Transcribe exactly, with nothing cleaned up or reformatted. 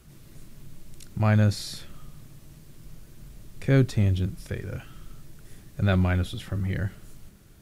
minus cotangent theta. And that minus was from here.